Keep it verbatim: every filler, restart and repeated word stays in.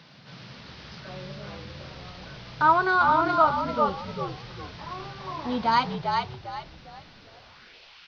I wanna, I wanna go up to the gate. You died? You died? You died?